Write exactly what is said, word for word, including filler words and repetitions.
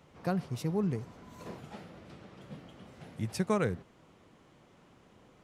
কাল হেসে বললে, ইচ্ছে করে